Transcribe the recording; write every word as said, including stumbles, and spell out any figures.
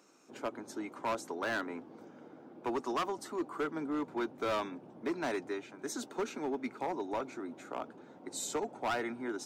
truck until you cross the Laramie. But with the Level two equipment group, with um, Midnight Edition, this is pushing what would be called a luxury truck. It's so quiet in here. The